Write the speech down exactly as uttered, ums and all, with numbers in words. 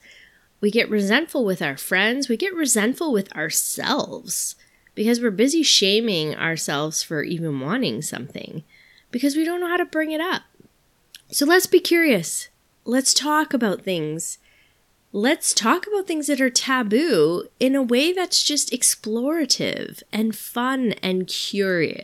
We get resentful with our friends. We get resentful with ourselves because we're busy shaming ourselves for even wanting something because we don't know how to bring it up. So let's be curious. Let's talk about things. Let's talk about things that are taboo in a way that's just explorative and fun and curious.